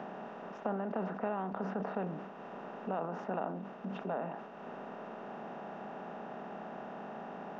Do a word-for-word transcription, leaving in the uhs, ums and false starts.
استنى، انت بتتكلم عن قصة فيلم؟ لا بس لا، مش لاقيها.